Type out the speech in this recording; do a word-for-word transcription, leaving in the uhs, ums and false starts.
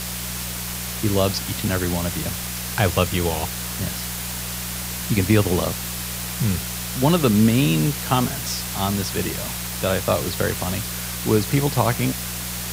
He loves each and every one of you. I love you all. Yes. You can feel the love. Hmm. One of the main comments on this video that I thought was very funny was people talking